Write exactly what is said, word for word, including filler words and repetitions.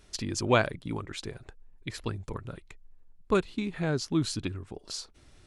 He is a wag, you understand, explained Thorndyke. But he has lucid intervals.